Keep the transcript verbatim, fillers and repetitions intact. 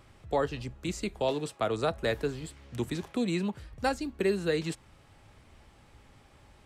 suporte de psicólogos para os atletas de, do fisiculturismo das empresas aí de